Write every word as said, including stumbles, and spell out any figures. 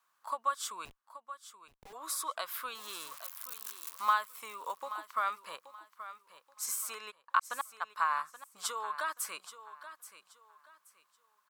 Kobochwe, Kobochwe, Usu Afriye, Matthew Opoku Prampe, Cecilia Apanapa, Joe Gatti,